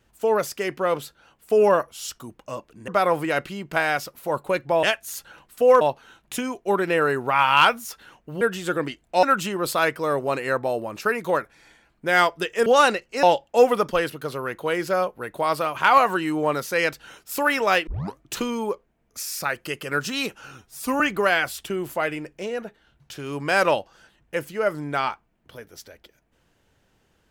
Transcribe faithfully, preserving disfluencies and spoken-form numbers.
four escape ropes, four scoop up battle V I P pass, four quick ball nets, four two ordinary rods. Energies are going to be all energy recycler, one air ball, one training court. Now, the one is all over the place because of Rayquaza, Rayquaza, however you want to say it. Three light, two psychic energy, three grass, two fighting, and two metal. If you have not played this deck yet,